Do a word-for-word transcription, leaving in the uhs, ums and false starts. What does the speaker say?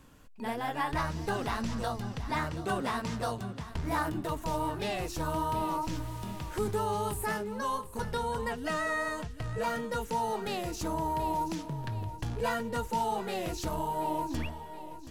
ラララランドランドランドランドランドフォーメーション。不動産のことならランドフォーメーション、ランドフォーメーション。